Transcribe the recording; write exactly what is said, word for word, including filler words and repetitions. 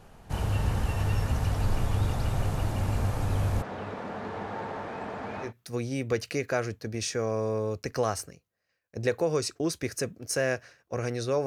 Твої батьки кажуть тобі, що ти класний. Для когось успіх – це, це організовувати